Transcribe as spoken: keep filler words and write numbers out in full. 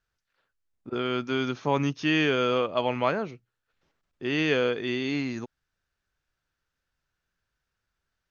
de, de, de forniquer euh, avant le mariage. Et, euh, et donc,